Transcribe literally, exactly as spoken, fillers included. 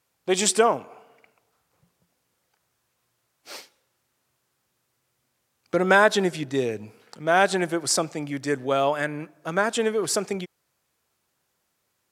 They just don't. But imagine if you did. Imagine if it was something you did well, and imagine if it was something you